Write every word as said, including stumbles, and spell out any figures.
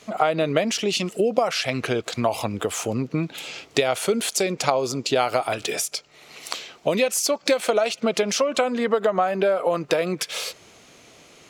einen menschlichen Oberschenkelknochen gefunden, der fünfzehntausend Jahre alt ist. Und jetzt zuckt ihr vielleicht mit den Schultern, liebe Gemeinde, und denkt,